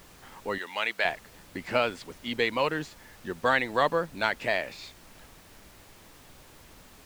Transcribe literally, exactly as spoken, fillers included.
or your money back. Because with eBay Motors, you're burning rubber, not cash.